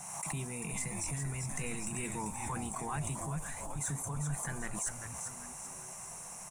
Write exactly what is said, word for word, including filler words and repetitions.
Escribe esencialmente el griego jónico ático y su forma estandarizada.